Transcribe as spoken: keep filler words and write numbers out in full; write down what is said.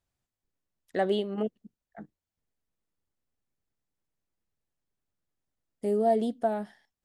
La vi muy... De Dua Lipa.